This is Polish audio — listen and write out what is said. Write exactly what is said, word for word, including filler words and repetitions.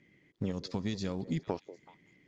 Nie odpowiedział i poszedł.